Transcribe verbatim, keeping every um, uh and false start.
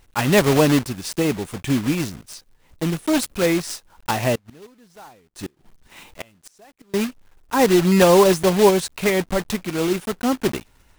I never went into the stable for two reasons. In the first place, I had no desire to, and secondly, I didn't know as the horse cared particularly for company.